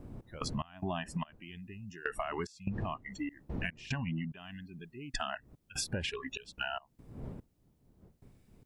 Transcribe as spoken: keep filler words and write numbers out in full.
because my life might be in danger if I was seen talking to you and showing you diamonds in the daytime, especially just now.